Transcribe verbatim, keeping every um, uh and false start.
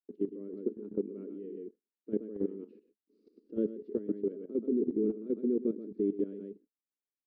you, bro. It couldn't happen without you. Thanks very much. So let's get straight into it. Open your, you want to open your virtual D J.